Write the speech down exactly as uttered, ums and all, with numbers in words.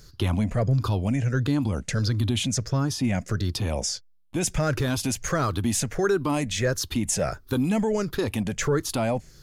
Gambling problem? Call one eight hundred gambler. Terms and conditions apply. See app for details. This podcast is proud to be supported by Jets Pizza, the number one pick in Detroit-style.